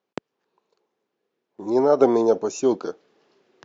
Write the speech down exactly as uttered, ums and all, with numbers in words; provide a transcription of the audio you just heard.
не надо меня посилка